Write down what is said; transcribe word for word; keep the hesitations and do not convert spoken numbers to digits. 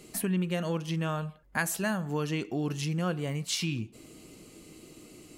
اصولی میگن اورجینال. اصلا واژه اورجینال یعنی چی؟